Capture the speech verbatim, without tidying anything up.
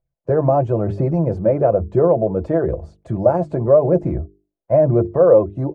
Their modular seating is made out of durable materials to last and grow with you. And with Burrow, you